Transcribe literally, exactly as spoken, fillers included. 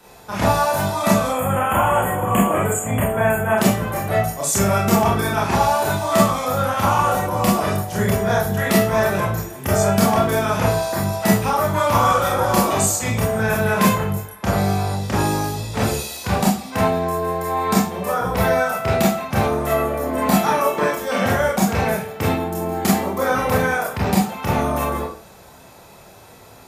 Hollywood, Hollywood, let's keep at night. I said I know I'm in a Hollywood, Hollywood, dream and dream and yes I know I'm in a Hollywood, Hollywood, scheme and well, well, I don't think you heard me. Well, well.